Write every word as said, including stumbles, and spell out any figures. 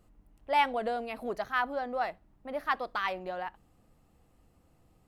แรงกว่าเดิมไงขู่จะฆ่าเพื่อนด้วยไม่ได้ฆ่าตัวตายอย่างเดียวแล้ว